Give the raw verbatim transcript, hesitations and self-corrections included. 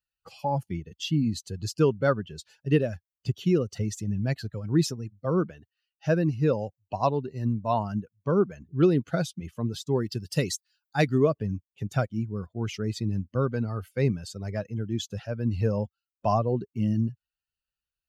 coffee to cheese to distilled beverages. I did a tequila tasting in Mexico, and recently bourbon. Heaven Hill Bottled in Bond bourbon really impressed me from the story to the taste. I grew up in Kentucky where horse racing and bourbon are famous, and I got introduced to Heaven Hill Bottled in